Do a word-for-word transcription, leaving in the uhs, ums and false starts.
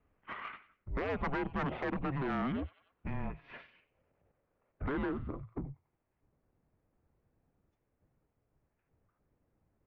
اعتبرت الحرب النووية؟ لماذا؟